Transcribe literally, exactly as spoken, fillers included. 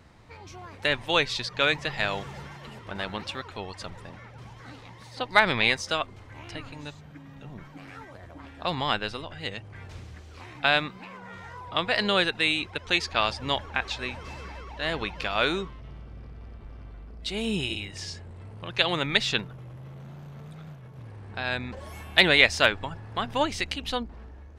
Their voice just going to hell when they want to record something. Stop ramming me and start taking the... Ooh. Oh my, there's a lot here. Um, I'm a bit annoyed that the, the police car's not actually... There we go. Jeez. I want to get on with the mission. Um, anyway, yeah, so my, my voice, it keeps on